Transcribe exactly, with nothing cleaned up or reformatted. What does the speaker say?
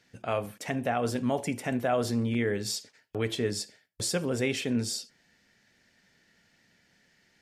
of ten thousand, multi ten thousand years, which is civilizations